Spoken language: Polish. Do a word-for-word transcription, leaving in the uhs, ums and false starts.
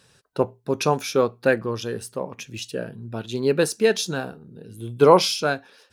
To począwszy od tego, że jest to oczywiście bardziej niebezpieczne, jest droższe,